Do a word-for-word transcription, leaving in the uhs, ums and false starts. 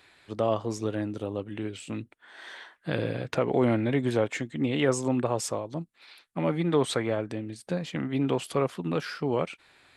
daha hızlı render alabiliyorsun. Ee, tabii o yönleri güzel. Çünkü niye? Yazılım daha sağlam. Ama Windows'a geldiğimizde, şimdi Windows tarafında şu var.